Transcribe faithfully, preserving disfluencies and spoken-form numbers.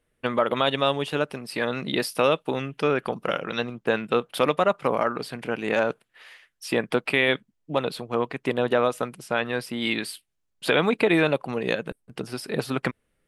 Sin embargo, me ha llamado mucho la atención y he estado a punto de comprar una Nintendo solo para probarlos en realidad. Siento que, bueno, es un juego que tiene ya bastantes años y es- se ve muy querido en la comunidad. Entonces, eso es lo que